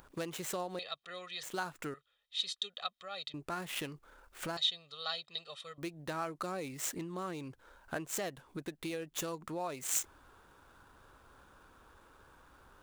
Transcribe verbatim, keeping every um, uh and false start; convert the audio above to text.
When she saw my uproarious laughter, she stood upright in passion, flashing the lightning of her big dark eyes in mine, and said with a tear-choked voice,